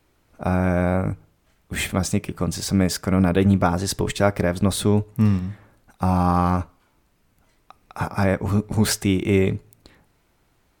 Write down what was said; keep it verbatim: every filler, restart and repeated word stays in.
Uh, už vlastně ke konci se mi skoro na denní bázi spouštěla krev z nosu hmm. a, a, a je hustý i